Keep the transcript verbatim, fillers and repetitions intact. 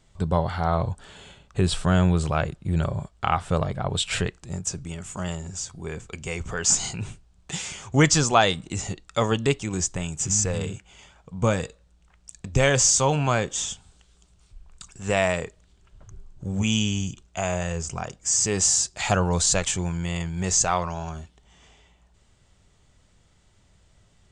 about how his friend was like, you know, I feel like I was tricked into being friends with a gay person, which is like a ridiculous thing to mm-hmm. say. But there's so much that we as like cis heterosexual men miss out on